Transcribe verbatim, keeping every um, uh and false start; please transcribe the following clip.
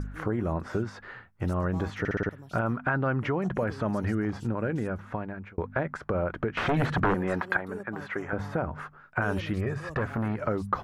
freelancers in our industry. Um, and I'm joined by someone who is not only a financial expert, but she used to be in the entertainment industry herself. And she is Stephanie O'Connor.